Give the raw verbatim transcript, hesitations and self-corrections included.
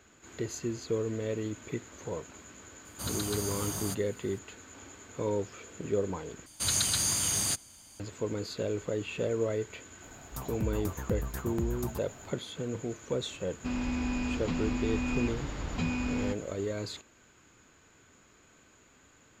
This is your Mary Pickford. You will want to get it off your mind. As for myself, I shall write to my friend, to the person who first said shall be to me, and I ask